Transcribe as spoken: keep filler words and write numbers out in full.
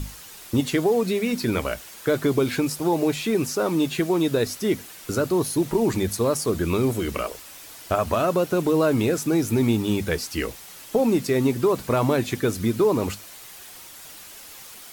Ничего удивительного, как и большинство мужчин, сам ничего не достиг, зато супружницу особенную выбрал. А баба-то была местной знаменитостью. Помните анекдот про мальчика с бидоном,